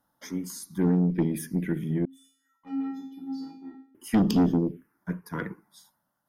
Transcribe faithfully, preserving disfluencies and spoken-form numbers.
Actions during these interviews are noted to resemble cue-giving at times.